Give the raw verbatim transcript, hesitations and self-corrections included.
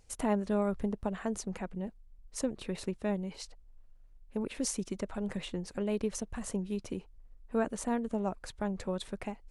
This time the door opened upon a handsome cabinet, sumptuously furnished, in which was seated upon cushions a lady of surpassing beauty, who at the sound of the lock sprang towards Fouquet.